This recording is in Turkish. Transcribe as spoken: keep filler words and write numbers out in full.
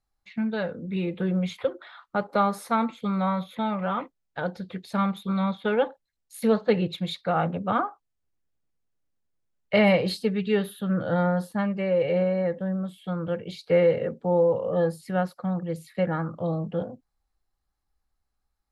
Şunu da bir duymuştum. Hatta Samsun'dan sonra, Atatürk Samsun'dan sonra Sivas'a geçmiş galiba. E, işte biliyorsun, e, sen de e, duymuşsundur, işte bu e, Sivas Kongresi falan oldu.